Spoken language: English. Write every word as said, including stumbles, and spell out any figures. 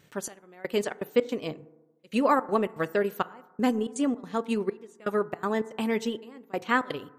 percent of Americans are deficient in. If you are a woman over thirty-five, magnesium will help you rediscover balance, energy, and vitality.